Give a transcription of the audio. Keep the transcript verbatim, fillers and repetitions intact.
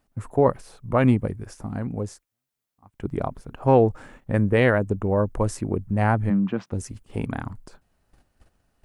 Of course, Bunny by this time was off to the opposite hole, and there at the door Pussy would nab him just as he came out.